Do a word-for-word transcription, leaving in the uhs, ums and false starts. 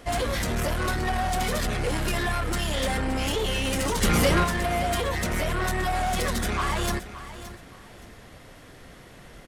Say my name, if you love me, let me hear you. Say my name, say my name, I am